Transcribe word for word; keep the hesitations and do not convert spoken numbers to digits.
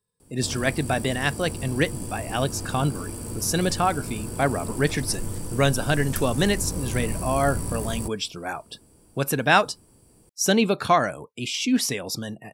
It is directed by Ben Affleck and written by Alex Convery, with cinematography by Robert Richardson. It runs one hundred twelve minutes and is rated R for language throughout. What's it about? Sonny Vaccaro, a shoe salesman at